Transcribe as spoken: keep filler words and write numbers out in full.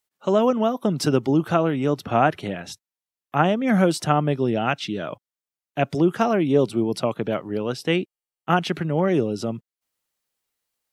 Hello and welcome to the Blue Collar Yields podcast. I am your host, Tom Migliaccio. At Blue Collar Yields, we will talk about real estate, entrepreneurialism,